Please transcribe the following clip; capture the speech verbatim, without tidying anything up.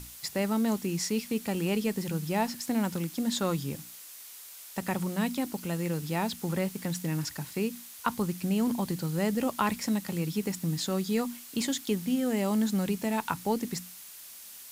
Πιστεύαμε ότι εισήχθη η καλλιέργεια της ροδιάς στην Ανατολική Μεσόγειο. Τα καρβουνάκια από κλαδί ροδιάς που βρέθηκαν στην ανασκαφή αποδεικνύουν ότι το δέντρο άρχισε να καλλιεργείται στη Μεσόγειο ίσως και δύο αιώνες νωρίτερα από ό,τι πιστεύουμε.